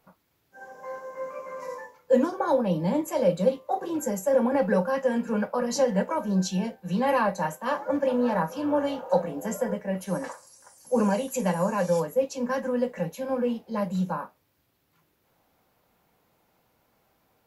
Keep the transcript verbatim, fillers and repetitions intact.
În urma unei neînțelegeri, o prințesă rămâne blocată într-un orășel de provincie, vinerea aceasta, în premiera filmului O prințesă de Crăciun. Urmăriți de la ora douăzeci în cadrul Crăciunului la Diva.